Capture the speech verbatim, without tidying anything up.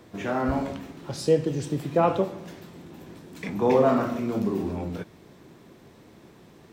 Luciano. Assente, giustificato. Gola Martino Bruno.